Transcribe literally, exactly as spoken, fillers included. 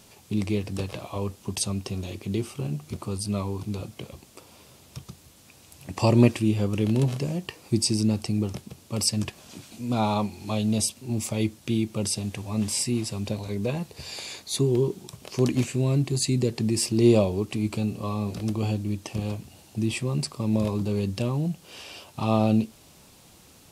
we'll get that output something like different, because now that uh, format we have removed that, which is nothing but percent uh, minus five p percent one c, something like that. So for if you want to see that this layout, you can uh, go ahead with uh, these ones, come all the way down, and